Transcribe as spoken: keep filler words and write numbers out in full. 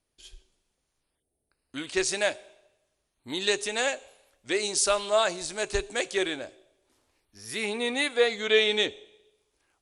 ülkesine, milletine ve insanlığa hizmet etmek yerine zihnini ve yüreğini